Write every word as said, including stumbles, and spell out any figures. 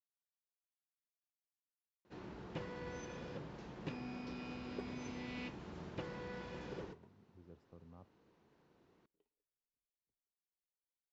User store map.